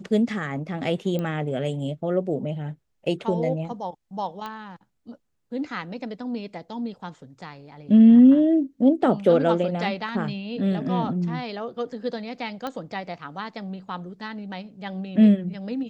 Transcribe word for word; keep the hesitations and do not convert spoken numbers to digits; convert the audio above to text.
พื้นฐานทางไอทีมาหรืออะไรอย่างเงี้ยเขาระบุไหมคะไอทุเขานอันเนี้ยเขาบอกบอกว่าพื้นฐานไม่จำเป็นต้องมีแต่ต้องมีความสนใจอะไรออืย่างเงี้ยมค่ะงั้นตอบโจอืมต้องทย์เราเลยนะมีความสนใจด้านค่ะนี้อืมแล้วก็อืมอืมใช่แล้วก็คือตอนนี้แจงก็สนใจแต่ถามว่าแจงมีความรู้ด้านนี้ไหมยังมีไม่อืมยังไม่มี